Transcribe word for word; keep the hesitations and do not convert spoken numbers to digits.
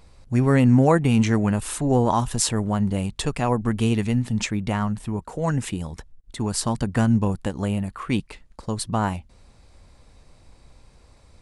We were in more danger when a fool officer one day took our brigade of infantry down through a cornfield to assault a gunboat that lay in a creek close by.